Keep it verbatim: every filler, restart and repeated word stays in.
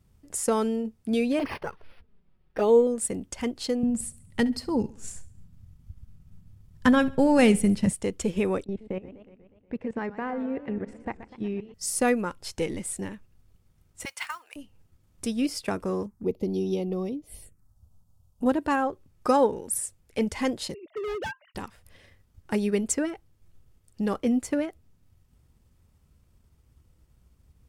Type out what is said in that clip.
It's on New Year stuff. Goals, intentions, and tools. And I'm always interested to hear what you think, because I value and respect you so much, dear listener. So tell me, do you struggle with the New Year noise? What about goals, intentions, and all that stuff? Are you into it? Not into it?